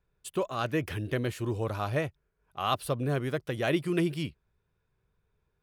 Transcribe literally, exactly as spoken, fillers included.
تو آدھے گھنٹے میں شروع ہو رہا ہے۔ آپ سب نے ابھی تک تیاری کیوں نہیں کی؟